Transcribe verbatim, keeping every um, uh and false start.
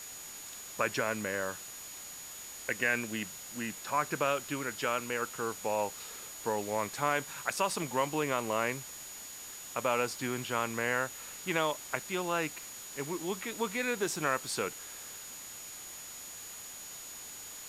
by John Mayer. Again, we we talked about doing a John Mayer curveball for a long time. I saw some grumbling online about us doing John Mayer. You know, I feel like, and we'll get, we'll get into this in our episode.